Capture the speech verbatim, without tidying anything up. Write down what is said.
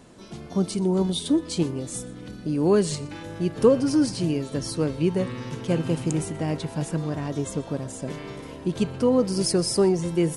Continuamos juntinhas. E hoje, e todos os dias da sua vida, quero que a felicidade faça morada em seu coração. E que todos os seus sonhos e desejos